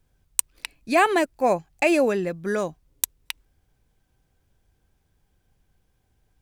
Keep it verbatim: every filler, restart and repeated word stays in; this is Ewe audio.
Yame kɔ eye wòle blɔ.